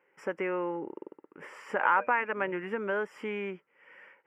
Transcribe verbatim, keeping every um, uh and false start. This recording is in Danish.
Så det er jo, så arbejder man jo ligesom med at sige,